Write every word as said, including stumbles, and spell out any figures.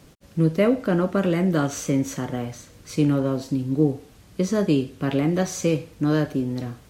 Noteu que no parlem dels sense res, sinó dels ningú, és a dir, parlem de ser, no de tindre.